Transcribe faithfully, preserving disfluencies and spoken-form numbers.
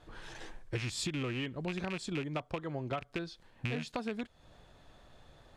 Έχεις συλλογή, όπως είχαμε συλλογή τα Pokemon κάρτες, έχεις τα σε